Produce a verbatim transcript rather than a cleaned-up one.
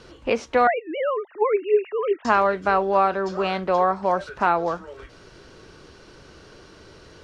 Historic powered by water, wind, or horsepower.